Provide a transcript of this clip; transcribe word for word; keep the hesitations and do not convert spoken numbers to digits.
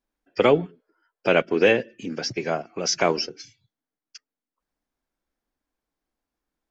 Prou per a poder investigar les causes.